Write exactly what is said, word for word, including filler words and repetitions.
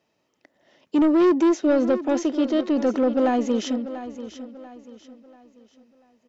In a way, this was the prosecutor to the globalization.